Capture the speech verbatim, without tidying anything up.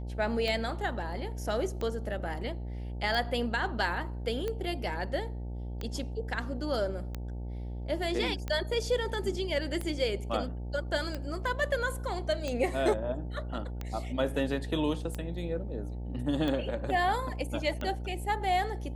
Tipo, a mulher não trabalha, só o esposo trabalha. Ela tem babá, tem empregada e, tipo, o carro do ano. Eu falei, Sim. gente, de onde vocês tiram tanto dinheiro desse jeito? Que não, contando, não tá batendo as contas minhas. É, mas tem gente que luxa sem dinheiro mesmo. Então, esses dias que eu fiquei sabendo que